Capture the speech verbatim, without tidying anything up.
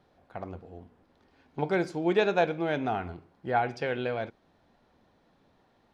കടന്നു പോകും. നമുക്കൊരു സൂചന തരുന്നു എന്നാണ് ഈ ആഴ്ചകളിൽ വരുന്നത്.